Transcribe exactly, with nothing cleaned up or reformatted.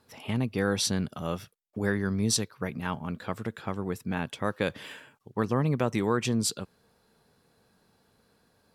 Hannah Garrison of Wear Your Music right now on Cover to Cover with Matt Tarka. We're learning about the origins of